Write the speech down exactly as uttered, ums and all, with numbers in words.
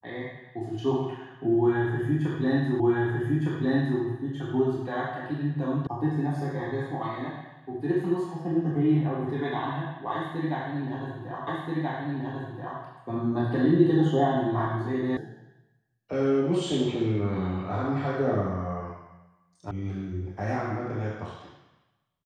الحياة وفي الشغل وفي الfuture plans وفي الfuture plans والfuture goals بتاعك، أكيد أنت وأنت حطيت لنفسك أهداف معيّنة، وابتديت في النُص تحس إن أنت تايه أو بتبعد عنها وعايز ترجع تاني للهدف بتاعك، عايز ترجع تاني للهدف بتاعك، فما تكلمني كده شوية عن ال عن الجزئية ديّة؟ آآ بُص، يمكن آه، أهم حاجة للحياة عامةً هي التخطيط.